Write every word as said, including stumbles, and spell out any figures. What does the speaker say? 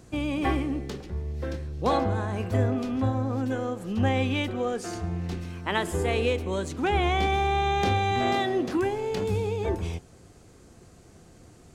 One like the month of May it was, and I say it was grand, grand.